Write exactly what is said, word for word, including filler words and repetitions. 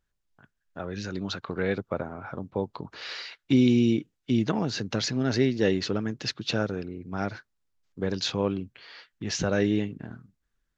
A veces salimos a correr para bajar un poco. Y, y no, sentarse en una silla y solamente escuchar el mar, ver el sol y estar ahí.